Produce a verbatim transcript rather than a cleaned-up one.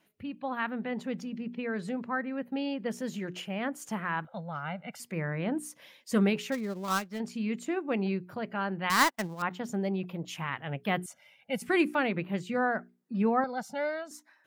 people haven't been to a D P P or a Zoom party with me, this is your chance to have a live experience. So make sure you're logged into YouTube when you click on that and watch us, and then you can chat. And it gets, it's pretty funny because your, your listeners